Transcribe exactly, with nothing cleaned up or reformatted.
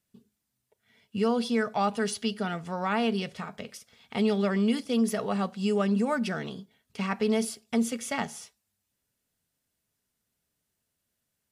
You'll hear authors speak on a variety of topics, and you'll learn new things that will help you on your journey to happiness and success.